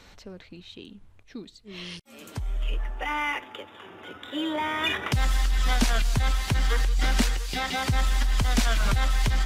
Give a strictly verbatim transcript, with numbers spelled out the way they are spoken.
Televisie. Tschüss. Kick back, get some tequila.